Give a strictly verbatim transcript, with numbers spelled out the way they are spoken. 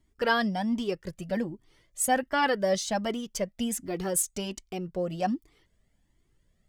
ಕ್ರಾ ನಂದಿಯ ಕೃತಿಗಳು ಸರ್ಕಾರದ ಶಬರಿ ಛತ್ತೀಸ್‌ಗಢ ಸ್ಟೇಟ್ ಎಂಪೋರಿಯಂ,